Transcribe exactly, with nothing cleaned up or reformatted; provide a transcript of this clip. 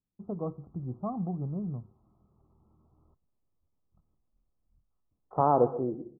Você gosta de pedir só hambúrguer mesmo? Cara, assim,